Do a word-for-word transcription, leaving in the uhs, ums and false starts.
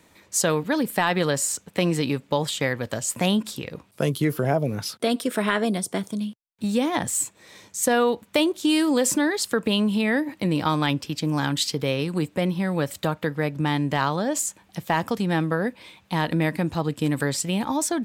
So really fabulous things that you've both shared with us. Thank you. Thank you for having us. Thank you for having us, Bethany. Yes. So thank you, listeners, for being here in the Online Teaching Lounge today. We've been here with Doctor Greg Mandalis, a faculty member at American Public University, and also